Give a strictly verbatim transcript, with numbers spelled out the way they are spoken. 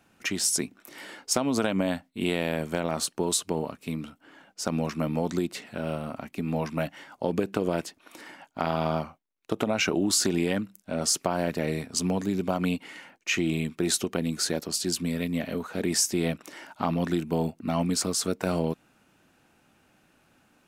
čistci. Samozrejme je veľa spôsobov, akým sa môžeme modliť, akým môžeme obetovať. A toto naše úsilie spájať aj s modlitbami, či pristúpením k sviatosti zmierenia Eucharistie a modlitbou na úmysel svätého